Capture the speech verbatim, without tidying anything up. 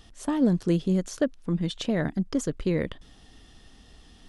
Silently he had slipped from his chair and disappeared.